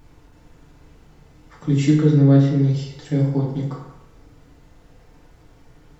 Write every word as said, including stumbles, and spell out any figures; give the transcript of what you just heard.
включи познавательный хитрый охотник